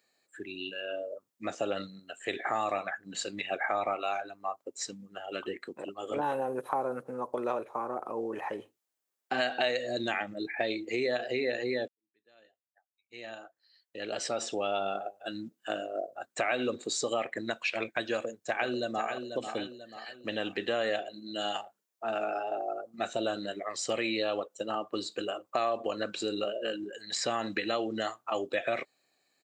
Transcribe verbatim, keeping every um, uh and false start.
في مثلا في الحارة، نحن نسميها الحارة، لا أعلم ما تسمونها لديكم في المغرب. لا لا الحارة نحن نقول له الحارة أو الحي. آه آه نعم الحي. هي هي هي في البداية هي هي الأساس، والتعلم في الصغر كالنقش على الحجر. إن تعلم الطفل من البداية أن آه مثلا العنصرية والتنابز بالألقاب ونبذ الإنسان بلونه أو بعرق